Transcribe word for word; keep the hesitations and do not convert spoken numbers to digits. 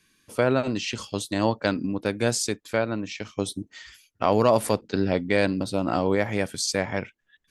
فعلا الشيخ حسني، يعني هو كان متجسد فعلا الشيخ حسني، او رأفت الهجان مثلا، او يحيى في الساحر.